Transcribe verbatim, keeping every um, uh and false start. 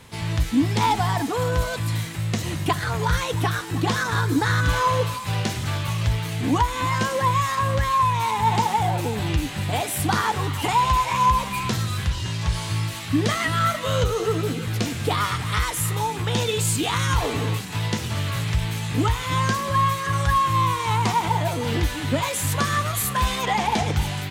Neighborhood, come like I'm gone now. Well, well, well, es varu tērēt. Nevar būt, ka esmu miris jau. Well, well, well, es varu smērēt.